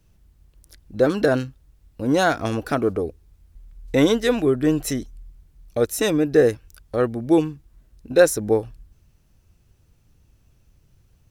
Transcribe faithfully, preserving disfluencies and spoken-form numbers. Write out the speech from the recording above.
Dɛm da no, onyaa ahomka dodow. Enyigye mbɔdu nti, ɔteɛɛ mu dɛ ɔrebobɔ mu dɛ sebɔ.